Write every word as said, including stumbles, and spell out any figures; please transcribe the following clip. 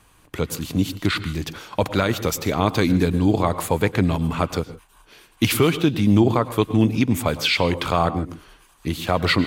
Plötzlich nicht gespielt, obgleich das Theater ihn der Norak vorweggenommen hatte. Ich fürchte, die Norak wird nun ebenfalls Scheu tragen. Ich habe schon